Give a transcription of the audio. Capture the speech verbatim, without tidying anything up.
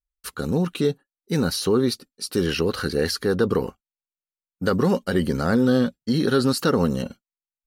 в конурке и на совесть стережет хозяйское добро. Добро оригинальное и разностороннее.